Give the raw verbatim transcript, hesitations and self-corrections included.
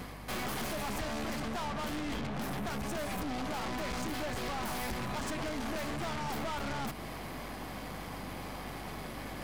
Toda sempre estaba allí, tan segura de sí misma, hasta que inventó la barra.